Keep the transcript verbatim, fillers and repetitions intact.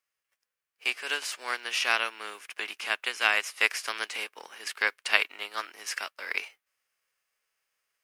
He could have sworn the shadow moved, but he kept his eyes fixed on the table, his grip tightening on his cutlery.